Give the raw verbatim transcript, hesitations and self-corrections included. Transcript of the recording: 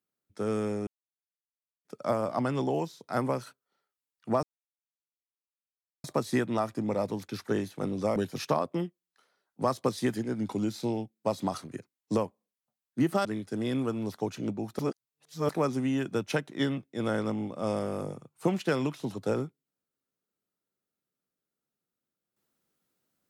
Äh, äh, am Ende los, einfach, was passiert nach dem Beratungsgespräch, wenn du sagst, ich möchte starten, was passiert hinter den Kulissen, was machen wir. So, wir fahren den Termin, wenn du das Coaching gebucht hast. Das ist quasi wie der Check-in in einem äh, fünf Sterne Luxushotel.